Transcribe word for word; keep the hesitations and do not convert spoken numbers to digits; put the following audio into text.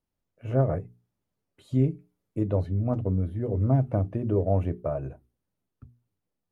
Jarrets, pieds et dans une moindre mesure mains teintés d'orangé pâle.